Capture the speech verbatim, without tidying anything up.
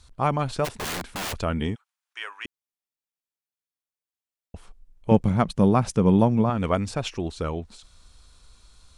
I myself didn't find what I knew be a real, or perhaps the last of a long line of ancestral selves.